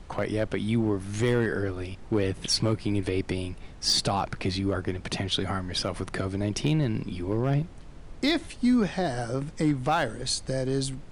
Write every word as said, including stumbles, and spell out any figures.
quite yet, but you were very early with smoking and vaping. Stop, because you are going to potentially harm yourself with COVID nineteen, and you were right. If you have a virus that is